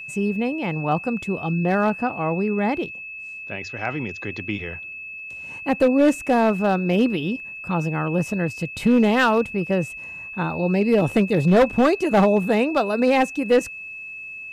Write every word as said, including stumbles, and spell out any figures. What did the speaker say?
this evening, and welcome to America, Are We Ready? Thanks for having me. It's great to be here. At the risk of uh, maybe causing our listeners to tune out because, uh, well, maybe they'll think there's no point to the whole thing, but let me ask you this